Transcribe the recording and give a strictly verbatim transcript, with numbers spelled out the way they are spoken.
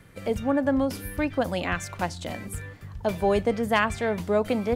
is one of the most frequently asked questions. Avoid the disaster of broken dishes